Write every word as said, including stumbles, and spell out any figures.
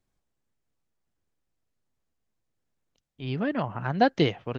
Y bueno, andate,